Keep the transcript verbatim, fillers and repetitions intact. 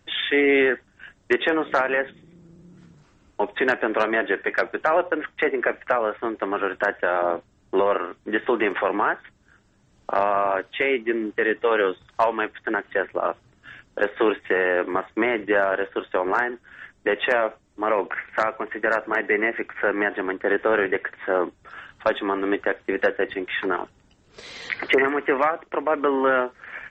Și de ce nu s-a ales opțiunea pentru a merge pe capitală? Pentru că cei din capitală sunt în majoritatea lor destul de informați. Cei din teritoriu au mai puțin acces la resurse mass media, resurse online. De aceea, mă rog, s-a considerat mai benefic să mergem în teritoriu decât să facem anumite activități aici în Chișinău. Ce ne-a motivat, probabil,